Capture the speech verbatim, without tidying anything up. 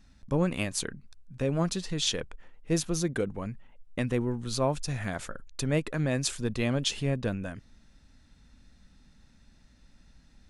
Bowen answered. They wanted his ship, his was a good one, and they were resolved to have her, to make amends for the damage he had done them.